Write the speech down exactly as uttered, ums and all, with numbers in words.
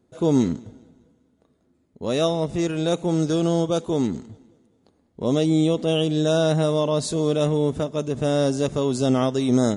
لكم ويغفر لكم ذنوبكم ومن يطع الله ورسوله فقد فاز فوزا عظيما.